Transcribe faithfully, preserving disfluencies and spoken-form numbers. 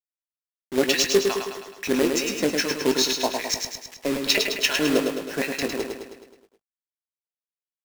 Register Clementi Central Post Office and check channel number twenty-two.